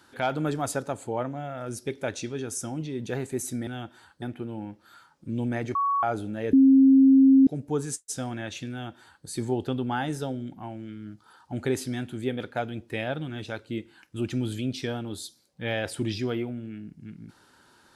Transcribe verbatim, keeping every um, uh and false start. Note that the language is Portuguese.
Mas de uma certa forma as expectativas já são de, de arrefecimento no, no médio prazo, né? E a composição, né? A China se voltando mais a um, a um, a um crescimento via mercado interno, né? Já que nos últimos vinte anos é, surgiu aí um, um